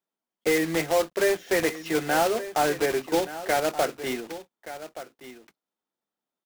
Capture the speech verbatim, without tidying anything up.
El mejor preseleccionado albergó cada partido.